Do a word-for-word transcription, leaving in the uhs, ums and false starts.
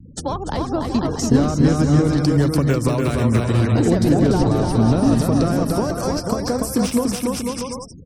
Ja, mir sind nur die Dinge von der Sauna hängen geblieben. Und die wir schlafen, ne? Also von daher freut euch, kommt ganz zum Schluss.